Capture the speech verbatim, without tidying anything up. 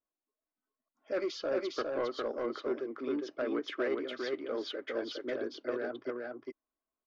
Heavyside's proposal included means by which radio signals are transmitted around the